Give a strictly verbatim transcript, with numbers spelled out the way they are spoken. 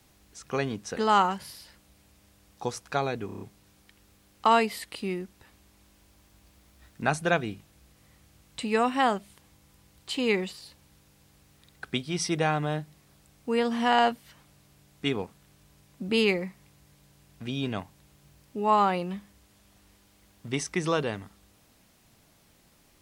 Sklenice. Glass. Kostka ledu. Ice cube. Na zdraví. To your health. Cheers. K pití si dáme. We'll have. Pivo. Beer. Víno. Wine. Whisky s ledem.